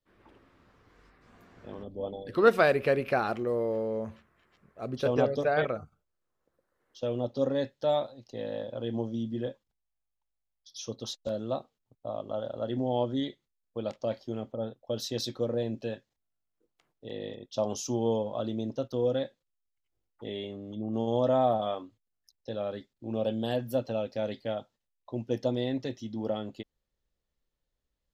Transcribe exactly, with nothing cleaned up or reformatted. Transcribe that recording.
È una buona... E come fai a ricaricarlo? Abita a terra, terra? C'è una torretta che è rimovibile sotto sella, la, la, la rimuovi, poi l'attacchi una qualsiasi corrente e c'ha un suo alimentatore e in un'ora, te la, un'ora e mezza te la carica completamente, ti dura anche